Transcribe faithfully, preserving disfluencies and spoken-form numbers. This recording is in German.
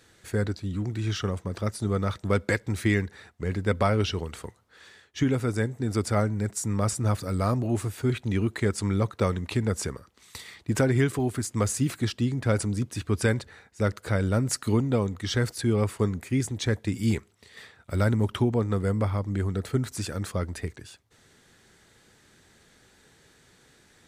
Gefährdete Jugendliche schon auf Matratzen übernachten, weil Betten fehlen, meldet der Bayerische Rundfunk. Schüler versenden in sozialen Netzen massenhaft Alarmrufe, fürchten die Rückkehr zum Lockdown im Kinderzimmer. Die Zahl der Hilferufe ist massiv gestiegen, teils um siebzig Prozent, sagt Kai Lanz, Gründer und Geschäftsführer von Krisenchat punkt de. Allein im Oktober und November haben wir hundertfünfzig Anfragen täglich.